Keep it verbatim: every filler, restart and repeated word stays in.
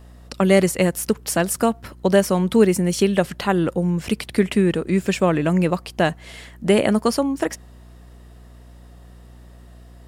Aleris er et stort selskap, og det som Tori sine kilder forteller om fryktkultur og uforsvarlig lange vakter, det er noe som for eksempel